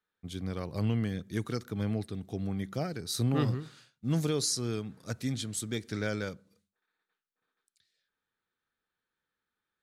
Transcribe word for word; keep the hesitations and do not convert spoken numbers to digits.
în general. Anume, eu cred că mai mult în comunicare, să nu, uh-huh. nu vreau să atingem subiectele alea